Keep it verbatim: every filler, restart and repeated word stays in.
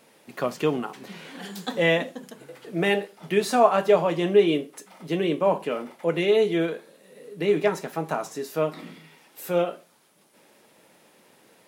i Karlskrona. Eh, men du sa att jag har genuint, genuin bakgrund. Och det är ju, det är ju ganska fantastiskt. För, för